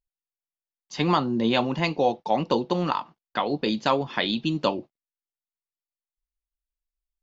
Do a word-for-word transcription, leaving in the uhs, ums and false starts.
請問你有無聽過港島東南九臂洲喺邊度